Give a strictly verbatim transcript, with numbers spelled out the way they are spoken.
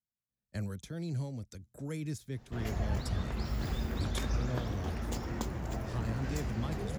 and returning home with the greatest victory of all time, eternal life. Hi, I'm David Michaels